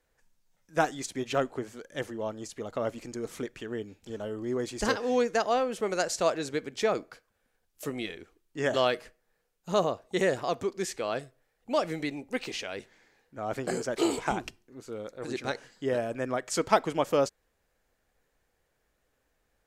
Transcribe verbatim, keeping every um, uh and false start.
that used to be a joke with everyone. Used to be like, oh, if you can do a flip, you're in. You know, we always used that to... Always, that, I always remember that started as a bit of a joke from you. Yeah. Like, oh, yeah, I booked this guy. It might have even been Ricochet. No, I think it was actually Pac. It was a original. Was it Pac? Yeah, and then like, so Pac was my first...